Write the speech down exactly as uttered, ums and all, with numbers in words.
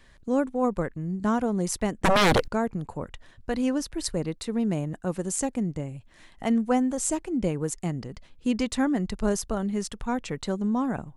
Lord Warburton not only spent the night at Gardencourt, but he was persuaded to remain over the second day, and when the second day was ended, he determined to postpone his departure till the morrow.